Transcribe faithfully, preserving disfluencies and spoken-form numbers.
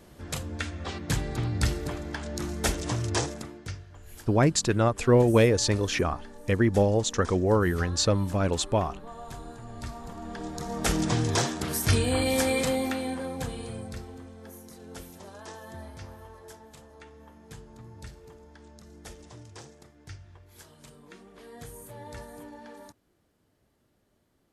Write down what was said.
The Whites did not throw away a single shot. Every ball struck a Warrior in some vital spot.